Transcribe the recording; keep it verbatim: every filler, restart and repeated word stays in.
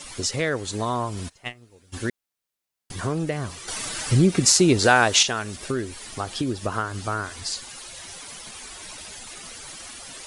His hair was long and tangled and greasy and hung down, and you could see his eyes shining through like he was behind vines.